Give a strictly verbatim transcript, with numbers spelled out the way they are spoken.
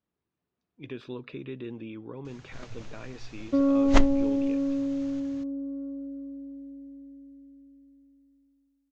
It is located in the Roman Catholic Diocese of Joliet.